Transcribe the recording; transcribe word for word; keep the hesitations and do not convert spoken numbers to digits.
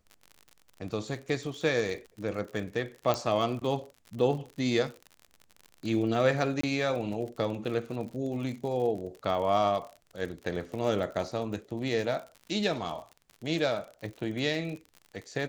Entonces, ¿qué sucede? De repente pasaban dos, dos días y una vez al día uno buscaba un teléfono público o buscaba el teléfono de la casa donde estuviera y llamaba. Mira, estoy bien, etcétera.